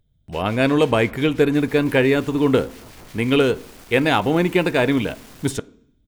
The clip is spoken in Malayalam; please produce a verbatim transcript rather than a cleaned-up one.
വാങ്ങാനുള്ള ബൈക്കുകൾ തിരഞ്ഞെടുക്കാൻ കഴിയാത്തതുകൊണ്ട് നിങ്ങൾ എന്നെ അപമാനിക്കേണ്ട കാര്യമില്ല മിസ്റ്റർ.